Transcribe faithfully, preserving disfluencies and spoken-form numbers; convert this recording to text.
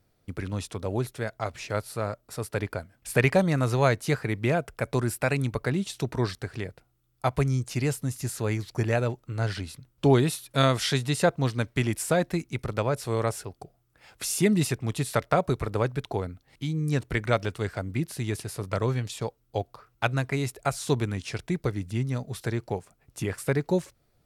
Не приносит удовольствия общаться со стариками. Стариками я называю тех ребят, которые стары не по количеству прожитых лет, а по неинтересности своих взглядов на жизнь. То есть э, в шестьдесят можно пилить сайты и продавать свою рассылку. В семьдесят мутить стартапы и продавать биткоин. И нет преград для твоих амбиций, если со здоровьем все ок. Однако есть особенные черты поведения у стариков. Тех стариков,